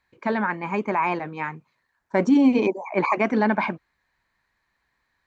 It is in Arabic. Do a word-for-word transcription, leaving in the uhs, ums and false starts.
بيتكلم عن نهاية العالم يعني، فدي الحاجات اللي أنا باحب